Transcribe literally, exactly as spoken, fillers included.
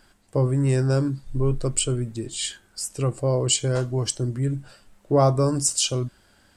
Powinienem był to przewidzieć — strofował się głośno Bill, kładąc strzelbę.